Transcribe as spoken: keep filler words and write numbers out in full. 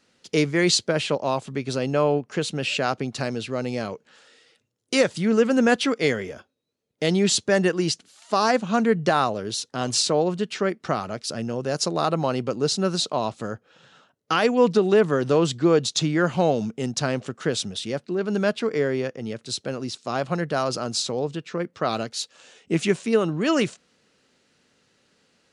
a very special offer because I know Christmas shopping time is running out. If you live in the metro area and you spend at least five hundred dollars on Soul of Detroit products, I know that's a lot of money, but listen to this offer. I will deliver those goods to your home in time for Christmas. You have to live in the metro area and you have to spend at least five hundred dollars on Soul of Detroit products. If you're feeling really